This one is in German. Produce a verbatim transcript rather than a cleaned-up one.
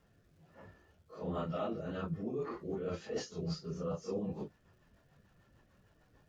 Kommandant einer Burg oder Festungsbesatzung.